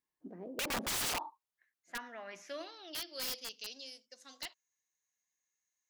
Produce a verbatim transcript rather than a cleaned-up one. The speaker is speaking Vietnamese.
Đấy, cái thành phố. Xong rồi xuống dưới quê thì kiểu như cái phong cách